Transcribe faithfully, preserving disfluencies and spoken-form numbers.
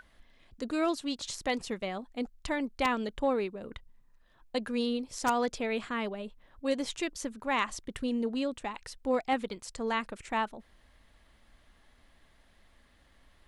The girls reached Spencervale and turned down the Torrey Road, a green, solitary highway where the strips of grass between the wheel tracks bore evidence to lack of travel.